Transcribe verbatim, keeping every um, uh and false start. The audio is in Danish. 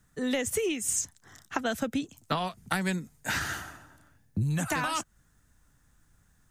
Lesties har været forbi. Nå, ej, men... Nå. Der er...